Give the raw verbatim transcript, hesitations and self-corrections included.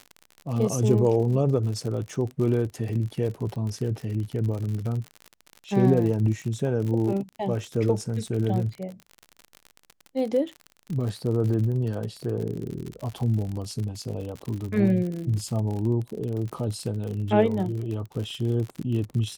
A- Acaba Kesinlikle. onlar da mesela çok böyle tehlike, potansiyel tehlike barındıran şeyler, Ha, yani düşünsene, bu bu mümkün. başta da Çok sen büyük söyledin. potansiyel. Nedir? Başta da dedin ya işte, e, atom bombası mesela yapıldı. Bu Hmm, insanoğlu e, kaç sene önce aynen. oluyor? Yaklaşık yetmiş